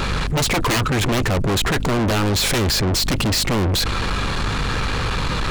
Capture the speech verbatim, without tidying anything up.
Mister Crocker's makeup was trickling down his face in sticky streams.